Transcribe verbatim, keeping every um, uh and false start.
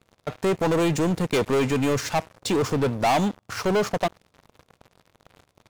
রাখতে পনেরোই জুন থেকে প্রয়োজনীয় সাতটি ওষুধের দাম ষোলো শতাংশ